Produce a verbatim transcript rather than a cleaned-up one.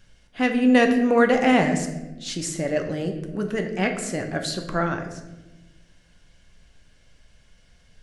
"Have you nothing more to ask?" she said at length, with an accent of surprise.